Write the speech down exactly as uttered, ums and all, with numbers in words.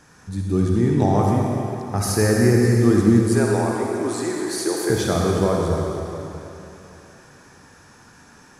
de dois mil e nove, a série é de dois mil e dezenove. Inclusive, se eu fechar os olhos aqui,